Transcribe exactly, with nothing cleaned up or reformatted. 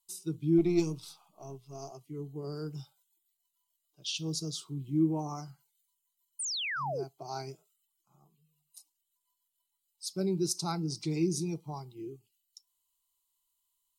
It's the beauty of, of, uh, of your word that shows us who you are, and that by um, spending this time just gazing upon you,